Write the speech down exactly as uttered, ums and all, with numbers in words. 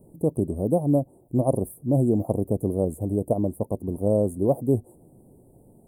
تعقيدها. دعنا نعرف ما هي محركات الغاز، هل هي تعمل فقط بالغاز لوحده